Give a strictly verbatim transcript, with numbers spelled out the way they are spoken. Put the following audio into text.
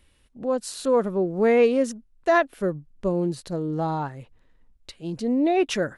What sort of a way is that for bones to lie? 'Tain't in nature.